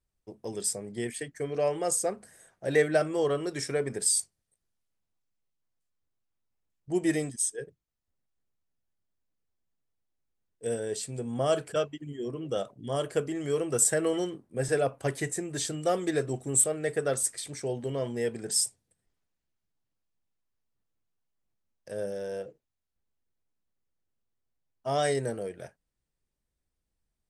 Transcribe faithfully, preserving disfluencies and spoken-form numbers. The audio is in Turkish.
alırsan. Gevşek kömür almazsan alevlenme oranını düşürebilirsin. Bu birincisi. Ee, şimdi marka bilmiyorum da marka bilmiyorum da sen onun mesela paketin dışından bile dokunsan ne kadar sıkışmış olduğunu anlayabilirsin. Ee, aynen öyle.